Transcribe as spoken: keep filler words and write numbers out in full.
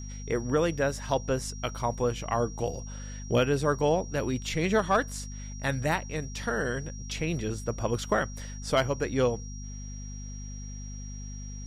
it really does help us accomplish our goal. What is our goal? That we change our hearts, and that in turn changes the public square. So I hope that you'll